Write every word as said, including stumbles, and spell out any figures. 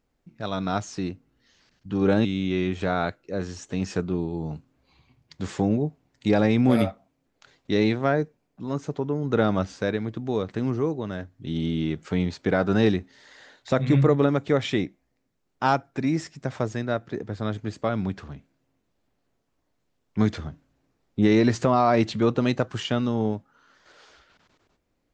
Ela nasce durante já a existência do, do fungo e ela é imune. Ah, E aí vai, lança todo um drama, a série é muito boa. Tem um jogo, né? E foi inspirado nele. Só que o uhum. problema que eu achei, a atriz que tá fazendo a pri- a personagem principal é muito ruim. Muito ruim. E aí eles estão, a H B O também tá puxando